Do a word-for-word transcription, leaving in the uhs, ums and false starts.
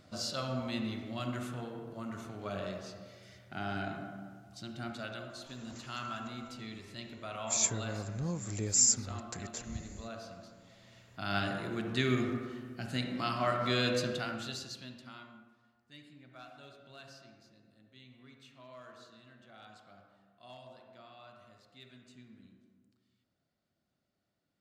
So many wonderful, wonderful ways. Uh, sometimes I don't spend the time I need to to think about all the blessings. So many blessings. Uh, it would do, I think, my heart good sometimes just to spend time thinking about those blessings and, and being recharged and energized by all that God has given to me.